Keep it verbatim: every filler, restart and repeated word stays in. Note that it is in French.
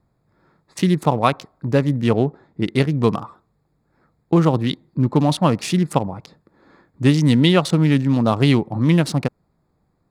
Philippe Forbrac, David Birot et Éric Baumard. Aujourd'hui, nous commençons avec Philippe Forbrac. Désigné meilleur sommelier du monde à Rio en mille neuf cent quatre-vingt-dix,